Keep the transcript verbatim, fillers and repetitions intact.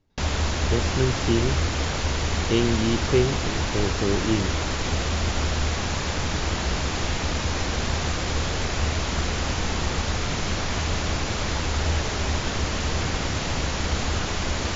Desmond Sim, Eng Yee Peng, and Ho Ho Ying.